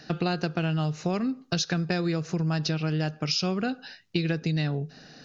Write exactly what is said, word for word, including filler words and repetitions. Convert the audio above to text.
La plata per anar al forn, escampeu-hi el formatge ratllat per sobre i gratineu-ho.